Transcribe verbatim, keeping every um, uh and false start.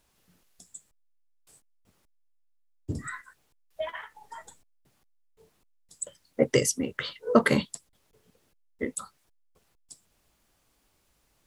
Like this, maybe. Okay. Here we go.